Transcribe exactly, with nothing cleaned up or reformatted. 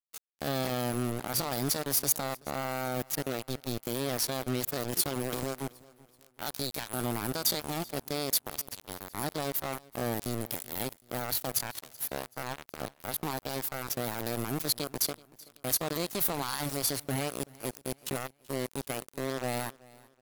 Øhm, og så var antallet, så stopper, så kunne jeg ikke blive det, og så mistede jeg lidt tålmodigheden. Og gik i gang med nogle andre ting, ikke? Og det tror jeg, jeg er meget glad for. Øh, de medaljer, ikke? Jeg har også fået tak før, og jeg er også meget glad for, så jeg har lavet mange forskellige ting. Jeg tror, det er vigtigt for mig, hvis jeg skulle have et, et, et job øh, i dag, det vil være